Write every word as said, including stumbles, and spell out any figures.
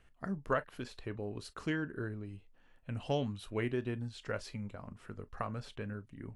Our breakfast table was cleared early, and Holmes waited in his dressing gown for the promised interview.